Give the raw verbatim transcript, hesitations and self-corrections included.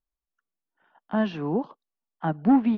Un jour, un bouvier